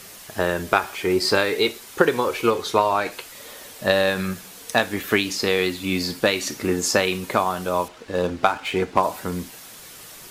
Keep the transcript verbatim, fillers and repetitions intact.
um, battery, so it pretty much looks like um, every three series uses basically the same kind of um, battery, apart from